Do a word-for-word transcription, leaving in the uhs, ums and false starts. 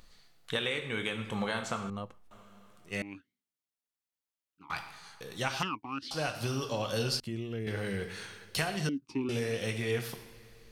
Jeg lagde den jo igen. Du må gerne samle den op. Ja. Nej. Jeg har bare svært ved at adskille øh, kærlighed til øh, A G F